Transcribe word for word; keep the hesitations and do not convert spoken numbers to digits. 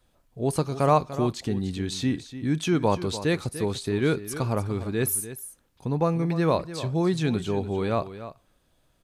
大阪から高知県に移住し YouTuber として活動している塚原夫婦です。この番組では地方移住の情報や